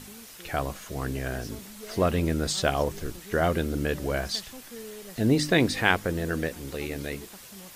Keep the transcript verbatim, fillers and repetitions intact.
California and flooding in the south or drought in the Midwest. And these things happen intermittently, and they